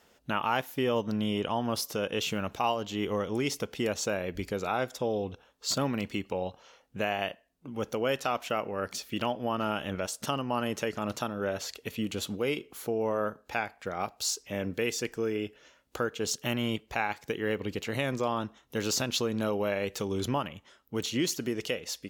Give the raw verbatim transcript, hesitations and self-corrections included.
Now, I feel the need almost to issue an apology or at least a P S A, because I've told so many people that with the way Top Shot works, if you don't want to invest a ton of money, take on a ton of risk, if you just wait for pack drops and basically purchase any pack that you're able to get your hands on, there's essentially no way to lose money, which used to be the case.